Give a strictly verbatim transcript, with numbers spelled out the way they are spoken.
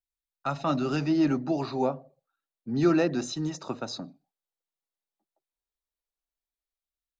Afin de réveiller le bourgeois, miaulait de sinistre façon.